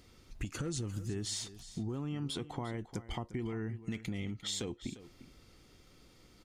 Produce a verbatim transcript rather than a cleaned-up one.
Because of this, Williams acquired the popular nickname Soapy.